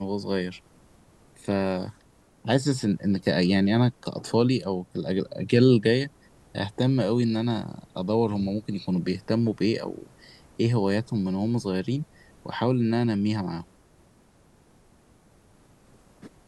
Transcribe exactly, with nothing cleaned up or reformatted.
وهو صغير. فحاسس ان ان ك- يعني انا كاطفالي او الاجيال الجايه اهتم قوي ان انا ادور هم ممكن يكونوا بيهتموا بايه او ايه هواياتهم من هم صغيرين، واحاول ان انا انميها معاهم.